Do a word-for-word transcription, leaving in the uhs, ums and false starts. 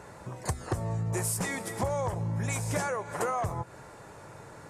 Det är slut på blickar och bra.